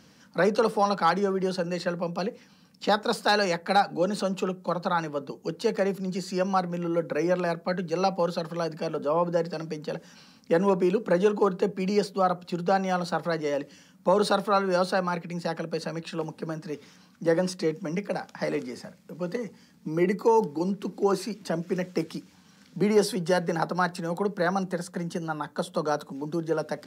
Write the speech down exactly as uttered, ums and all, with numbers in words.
రైతుల ఫోన్లకు audio video సందేశాలు పంపాలి. క్షేత్రస్థాయిలో ఎక్కడ గోనె సంచులకు కొరత రానివ్వద్దు. వచ్చే ఖరీఫ్ నుంచి సీఎంఆర్ మిల్లుల్లో డ్రైయర్ల ఏర్పాటు. జిల్లా పౌర సరఫరాల అధికారులు జవాబుదారీతనం పెంచాలి. ఎన్ఓపీలు ప్రజలు కోరితే పీడీఎస్ ద్వారా చిరుధాన్యాలను సరఫరా చేయాలి. పౌర సరఫరాలు వ్యవసాయ మార్కెటింగ్ శాఖలపై సమీక్షలో ముఖ్యమంత్రి జగన్ స్టేట్మెంట్ ఇక్కడ హైలైట్ చేశారు. లేకపోతే మెడికో గొంతు కోసి చంపిన టెకి బీడీఎస్ విద్యార్థిని హతమార్చిన యువకుడు ప్రేమను తిరస్కరించిందన్న అక్కస్తో ఘాతుకు. గుంటూరు జిల్లా